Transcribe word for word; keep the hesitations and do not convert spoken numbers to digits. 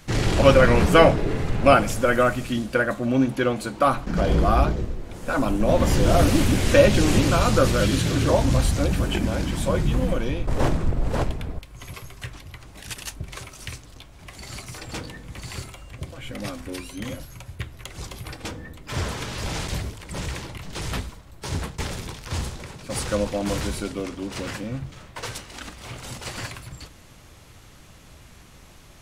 Ó, dragãozão. Mano, esse dragão aqui que entrega pro mundo inteiro onde você tá. Cai lá. Tem arma nova, será? Eu não vi pet, eu não vi nada, velho. Isso que eu jogo bastante Fortnite, eu só ignorei. Achei uma dorzinha. Essas camas com amortecedor duplo aqui.